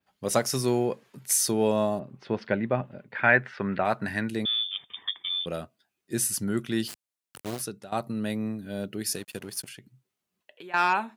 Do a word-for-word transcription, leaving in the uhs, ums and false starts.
Was sagst du so zur, zur Skalierbarkeit, zum Datenhandling? Oder ist es möglich, große Datenmengen äh, durch Zapier durchzuschicken? Ja,